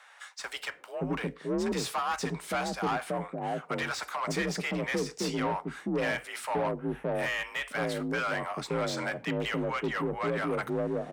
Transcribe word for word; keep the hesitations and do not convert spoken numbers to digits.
så vi kan bruge det, så det svarer til den første iPhone. Og det, der så kommer til at ske de næste ti år, det er, at vi får øh, netværksforbedringer og sådan noget, sådan at det bliver hurtigere og hurtigere.